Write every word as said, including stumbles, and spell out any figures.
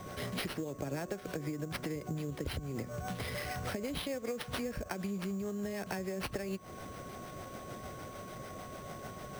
Число аппаратов в ведомстве не уточнили. Входящая в Ростех объединенная авиастроительная